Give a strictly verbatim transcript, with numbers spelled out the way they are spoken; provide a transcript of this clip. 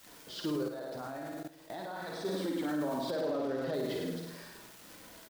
school at that time, and I have since returned on several other occasions.